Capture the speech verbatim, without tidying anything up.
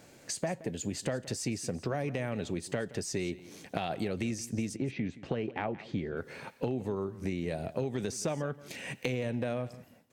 expected, as we start to see some dry down, as we start to see, uh, you know, these these issues play out here over the uh, over the summer, and uh,